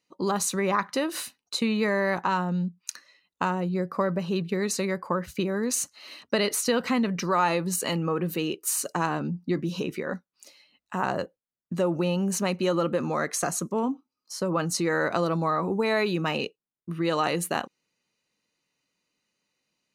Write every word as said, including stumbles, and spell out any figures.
less reactive to your um, uh, your core behaviors or your core fears, but it still kind of drives and motivates um, your behavior. Uh, the wings might be a little bit more accessible. So once you're a little more aware, you might realize that